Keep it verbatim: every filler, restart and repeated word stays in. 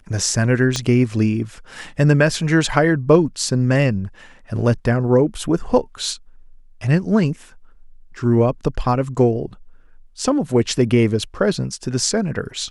And the senators gave leave, and the messengers hired boats and men, and let down ropes with hooks, and at length drew up the pot of gold, some of which they gave as presents to the senators.